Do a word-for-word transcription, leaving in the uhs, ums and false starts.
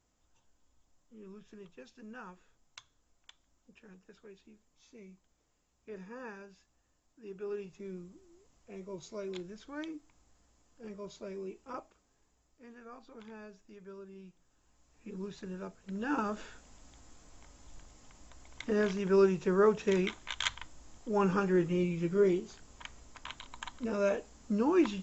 You loosen it just enough, and turn it this way so you can see. It has the ability to angle slightly this way, angle slightly up, and it also has the ability, if you loosen it up enough, it has the ability to rotate one hundred eighty degrees. Now that noise